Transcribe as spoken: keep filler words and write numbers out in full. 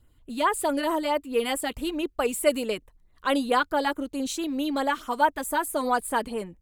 या संग्रहालयात येण्यासाठी मी पैसे दिलेत आणि या कलाकृतींशी मी मला हवा तसा संवाद साधेन.